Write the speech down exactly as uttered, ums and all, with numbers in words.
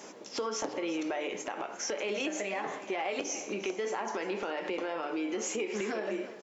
So Saturday we buy Starbucks. So at least, yeah, at least you can just ask money from like Perumal Mummy, just save save a bit.